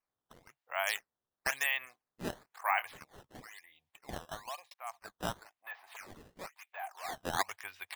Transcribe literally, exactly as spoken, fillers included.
right? And then privacy, really. A lot of stuff that doesn't necessarily do that right now because the